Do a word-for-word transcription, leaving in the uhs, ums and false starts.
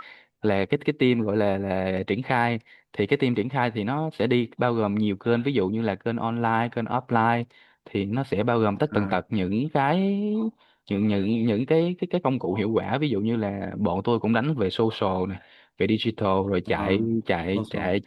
là cái cái team gọi là là triển khai. Thì cái team triển khai thì nó sẽ đi bao gồm nhiều kênh, ví dụ như là kênh online, kênh offline, thì nó sẽ bao gồm tất tần À, tật những cái những những những cái cái cái công cụ hiệu quả. Ví dụ như là bọn tôi cũng đánh về social nè, về digital, rồi chạy vâng. chạy Social. chạy